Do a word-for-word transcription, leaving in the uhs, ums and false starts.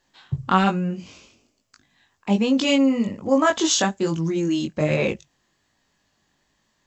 Um, I think in well, not just Sheffield really, but